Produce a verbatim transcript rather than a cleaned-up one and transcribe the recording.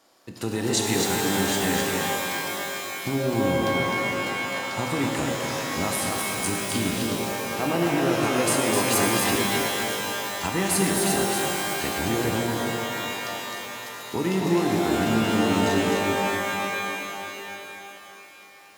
ネットでレシピを確認してうーんパプリカ、ナス、ズッキーニ、玉ねぎは食べやすい大きさに切る。食べやすい大きさってどれぐらい？オリーブオイルとニンニクを混ぜる。